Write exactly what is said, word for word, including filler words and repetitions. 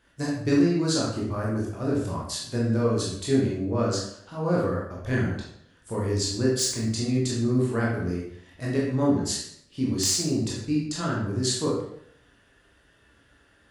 That Billy was occupied with other thoughts than those of tuning was, however, apparent, for his lips continued to move rapidly, and at moments he was seen to beat time with his foot.